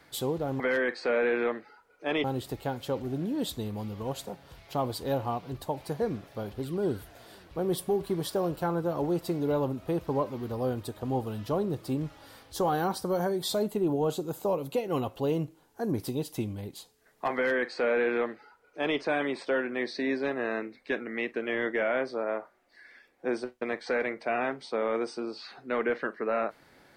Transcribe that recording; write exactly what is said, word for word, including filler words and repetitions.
So I'm very excited. Um, any managed to catch up with the newest name on the roster, Travis Earhart, and talk to him about his move. When we spoke, he was still in Canada, awaiting the relevant paperwork that would allow him to come over and join the team, so I asked about how excited he was at the thought of getting on a plane and meeting his teammates. I'm very excited. Um, anytime you start a new season and getting to meet the new guys uh, is an exciting time, so this is no different for that.